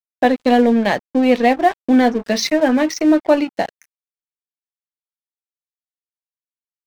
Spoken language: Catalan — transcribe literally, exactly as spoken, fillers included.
perquè l'alumnat pugui rebre una educació de màxima qualitat.